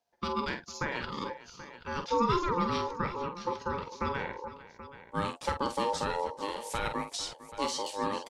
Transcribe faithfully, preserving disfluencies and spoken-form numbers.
Right, couple of things with uh, fabrics. This is right.